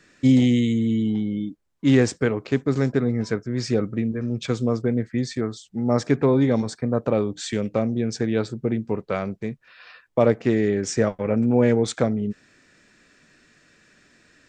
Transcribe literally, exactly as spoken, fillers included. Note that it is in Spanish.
Y, y espero que pues la inteligencia artificial brinde muchos más beneficios, más que todo, digamos que en la traducción también sería súper importante para que se abran nuevos caminos